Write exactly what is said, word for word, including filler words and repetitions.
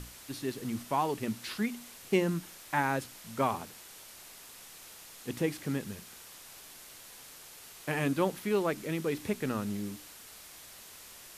Jesus is and you followed him, treat him as God. It takes commitment. And don't feel like anybody's picking on you